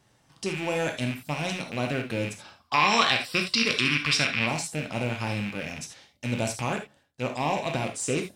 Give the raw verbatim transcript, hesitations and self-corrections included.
activewear, and fine leather goods, all at fifty to eighty percent less than other high-end brands. And the best part? They're all about safe,